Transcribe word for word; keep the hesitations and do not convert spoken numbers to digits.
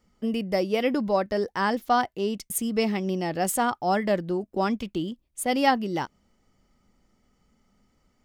ತಂದಿದ್ದ ಎರಡು bottle alpha eight ಸೀಬೇಹಣ್ಣಿನ ರಸ ಆರ್ಡರ್‌ದು ಕ್ವಾಂಟಿಟಿ ಸರಿಯಾಗಿಲ್ಲ.